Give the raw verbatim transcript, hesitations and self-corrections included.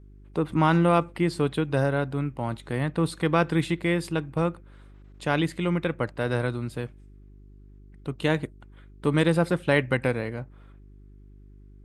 तो मान लो आपकी सोचो देहरादून पहुंच गए हैं, तो उसके बाद ऋषिकेश लगभग चालीस किलोमीटर पड़ता है देहरादून से। तो क्या, तो मेरे हिसाब से फ़्लाइट बेटर रहेगा।